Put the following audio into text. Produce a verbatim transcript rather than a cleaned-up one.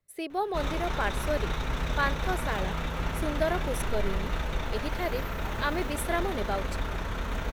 ଶିବମନ୍ଦିର ପାର୍ଶ୍ୱରେ ପାନ୍ଥଶାଳା, ସୁନ୍ଦର ପୁଷ୍କରିଣୀ, ଏହିଠାରେ ଆମେ ବିଶ୍ରାମ ନେବା ଉଚିତ।